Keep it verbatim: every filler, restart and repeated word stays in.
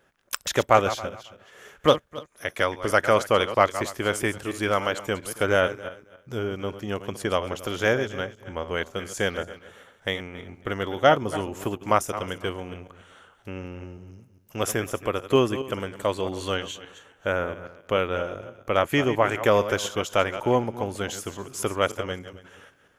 escapar das cenas. Pronto, é aquela, depois há aquela história, claro que se isto tivesse sido introduzido há mais tempo, se calhar uh, não tinham acontecido algumas tragédias, não é? Como a do Ayrton Senna em primeiro lugar, mas o Felipe Massa também teve um, um, um acidente aparatoso e que também lhe causou lesões uh, para, para a vida. O Barrichello até chegou a estar em coma, com lesões cerebrais também